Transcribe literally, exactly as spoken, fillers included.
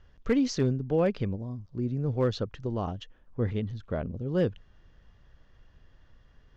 Pretty soon the boy came along, leading the horse up to the lodge where he and his grandmother lived.